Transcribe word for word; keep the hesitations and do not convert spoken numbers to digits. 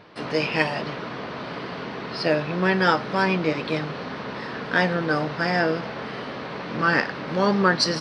that they had. So you might not find it again. I don't know. I have my Walmart's is